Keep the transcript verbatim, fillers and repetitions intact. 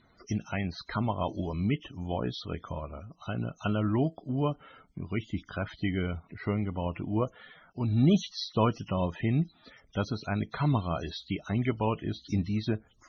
in eins Kamerauhr mit Voice Recorder, eine Analoguhr, eine richtig kräftige, schön gebaute Uhr, und nichts deutet darauf hin, dass es eine Kamera ist, die eingebaut ist in diese